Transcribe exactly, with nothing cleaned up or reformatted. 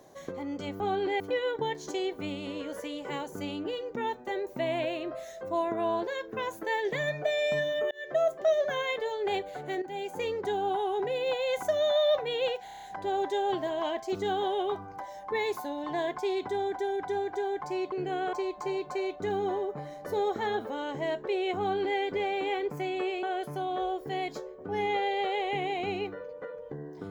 And if all of you watch T V, you'll see how singing brought them fame. For all across the land they are a North Pole idol name. And they sing do, mi, so, mi, do, do, la, ti, do. Re, so, la, ti, do, do, do, do, ti, da, ti, ti, ti, do. So have a happy holiday and sing a solfege way.